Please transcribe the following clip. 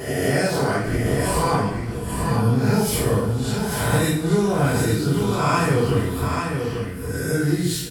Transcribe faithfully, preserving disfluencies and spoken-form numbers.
That's why people find people on that road. I didn't realize it's a eye-opening, eye-opening. These